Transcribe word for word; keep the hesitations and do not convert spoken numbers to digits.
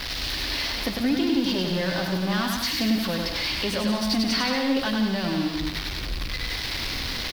The breeding behavior of the masked finfoot is almost entirely unknown.